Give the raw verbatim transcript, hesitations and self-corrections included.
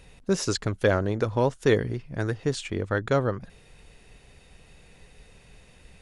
This is confounding the whole theory and the history of our government.